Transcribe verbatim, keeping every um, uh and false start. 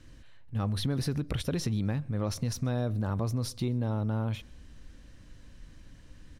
No a musíme vysvětlit, proč tady sedíme. My vlastně jsme v návaznosti na náš